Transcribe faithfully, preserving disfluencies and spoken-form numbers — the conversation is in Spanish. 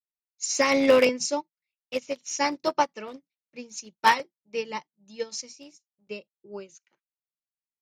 San Lorenzo es el santo patrón principal de la diócesis de Huesca.